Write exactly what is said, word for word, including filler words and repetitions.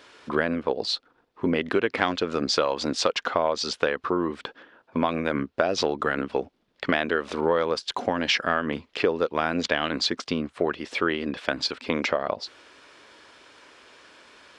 Grenvilles, who made good account of themselves in such cause as they approved, among them Basil Grenville, commander of the Royalist Cornish army, killed at Lansdowne in sixteen forty-three in defence of King Charles.